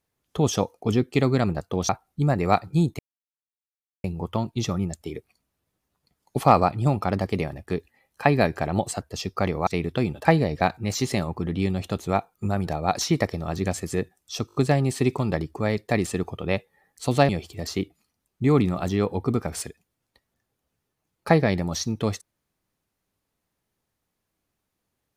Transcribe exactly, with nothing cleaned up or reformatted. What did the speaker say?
当初 ごじゅっキログラム だった投資は今では にてんごトン以上になっている。オファーは日本からだけではなく、海外からも去った出荷量はしているというのだ。海外が熱視線を送る理由の一つは、旨味だは椎茸の味がせず、食材にすり込んだり加えたりすることで、素材を引き出し、料理の味を奥深くする。海外でも浸透して